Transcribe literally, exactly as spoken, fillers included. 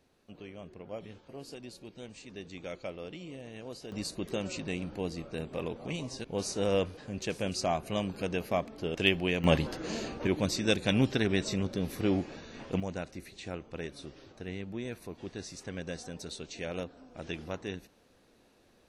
Ion, probabil. O să discutăm și de gigacalorie, o să discutăm și de impozite pe locuințe, o să începem să aflăm că de fapt trebuie mărit. Eu consider că nu trebuie ținut în frâu în mod artificial prețul. Trebuie făcute sisteme de asistență socială adecvate